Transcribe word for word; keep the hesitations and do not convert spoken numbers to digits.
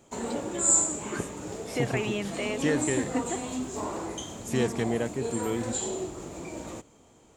Se reviente Sí, eso. es que, sí, es que mira que tú lo dices.